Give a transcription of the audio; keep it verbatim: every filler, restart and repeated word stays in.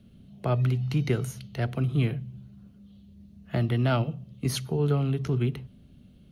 public details, tap on here, and now scroll down a little bit